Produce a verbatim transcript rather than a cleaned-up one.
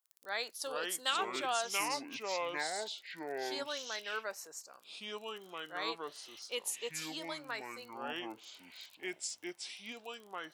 Right? So right? it's not so just, it's not just healing my nervous system. Healing my right? nervous system. It's it's healing, healing my, my finger. Right? It's it's healing my